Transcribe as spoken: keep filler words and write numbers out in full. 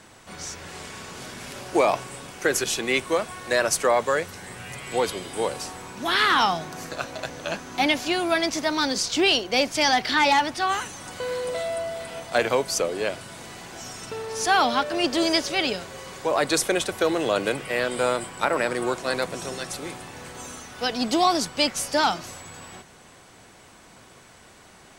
Well, Princess Shaniqua, Nana Strawberry, boys with the voice. Wow! And if you run into them on the street, they'd say like, hi, Avatar? I'd hope so, yeah. So, how come you're doing this video? Well, I just finished a film in London, and uh, I don't have any work lined up until next week. But you do all this big stuff.